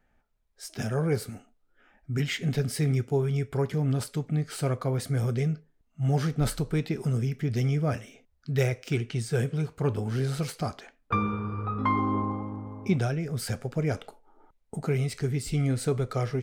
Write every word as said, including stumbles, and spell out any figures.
З тероризму. Більш інтенсивні повені протягом наступних сорока восьми годин можуть наступити у Новій Південній Валії, де кількість загиблих продовжує зростати. І далі все по порядку. Українські офіційні особи кажуть,